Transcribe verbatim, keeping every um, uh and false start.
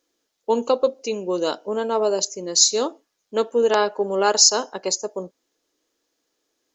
Un cop obtinguda una nova destinació, no podrà acumular-se aquesta puntuació.